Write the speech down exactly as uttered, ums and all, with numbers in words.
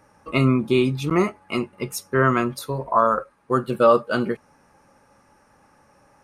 Engagement and experimental art were developed under him.